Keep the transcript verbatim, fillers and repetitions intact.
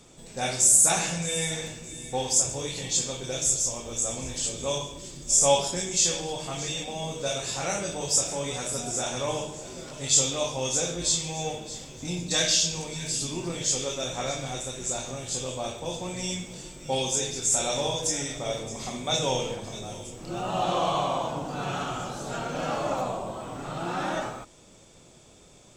در صحن با صفایی که انشاءالله به دست صاحب زمان انشاءالله ساخته میشه و همه ما در حرم با صفای حضرت زهرا انشاءالله حاضر بشیم و این جشن و این سرور رو انشاءالله در حرم حضرت زهرا انشاءالله برپا کنیم با ذکر صلوات بر محمد و آل محمد.